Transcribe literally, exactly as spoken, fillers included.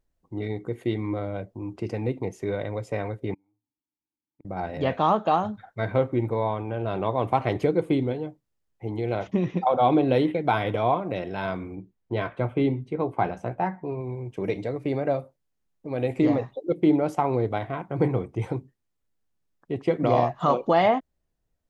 Như cái phim, ờ, Titanic ngày xưa em có xem cái phim bài, Dạ à, có có. My Heart Will Go On đó, là nó còn phát hành trước cái phim nữa nhá. Hình như là sau đó mới lấy cái bài đó để làm nhạc cho phim chứ không phải là sáng tác, ừ, chủ định cho cái phim đó đâu. Nhưng mà đến khi mà Dạ cái phim đó xong rồi bài hát nó mới nổi tiếng. Chứ trước đó dạ hợp quá.